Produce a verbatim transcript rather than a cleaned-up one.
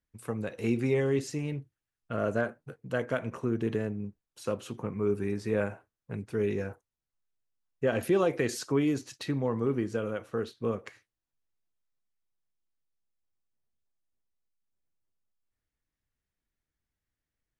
from the aviary scene. Uh, that that got included in subsequent movies, yeah, and three, yeah. Yeah, I feel like they squeezed two more movies out of that first book.